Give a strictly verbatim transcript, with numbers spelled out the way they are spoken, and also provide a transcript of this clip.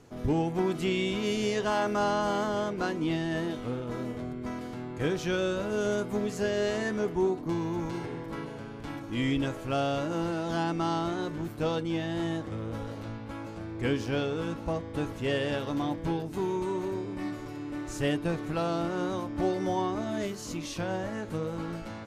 Pour vous dire à ma manière que je vous aime beaucoup, une fleur à ma boutonnière que je porte fièrement pour vous. Cette fleur pour moi est si chère